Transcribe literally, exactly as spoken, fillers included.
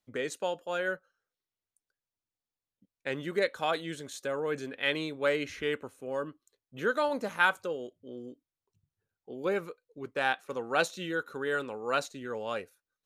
baseball player and you get caught using steroids in any way, shape, or form, you're going to have to live with that for the rest of your career and the rest of your life.